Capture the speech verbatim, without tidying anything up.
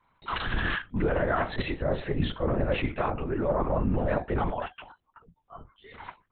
Due ragazzi si trasferiscono nella città dove il loro nonno è appena morto.